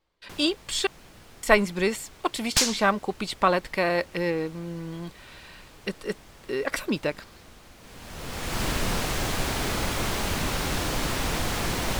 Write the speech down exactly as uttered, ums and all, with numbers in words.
I przy Sainsbury's oczywiście musiałam kupić paletkę yy, yy, yy, aksamitek.